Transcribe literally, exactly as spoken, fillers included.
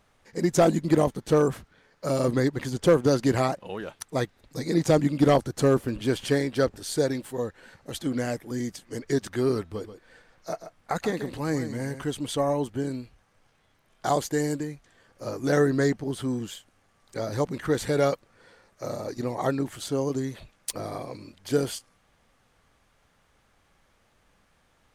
Anytime you can get off the turf, uh, maybe, because the turf does get hot. Oh, yeah. Like, like anytime you can get off the turf and just change up the setting for our student athletes, and it's good. But I, I, can't, I can't complain, complain, man. man. Chris Massoro's been outstanding. Uh, Larry Maples, who's uh, helping Chris head up, uh, you know, our new facility, um, just